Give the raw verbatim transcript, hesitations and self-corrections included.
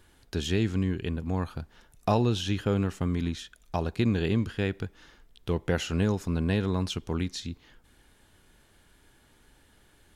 Te zeven uur in de morgen alle zigeunerfamilies, alle kinderen inbegrepen, door personeel van de Nederlandse politie